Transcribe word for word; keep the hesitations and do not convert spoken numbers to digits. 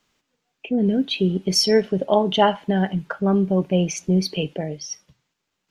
Kilinochchi is served with all Jaffna and Colombo-based newspapers.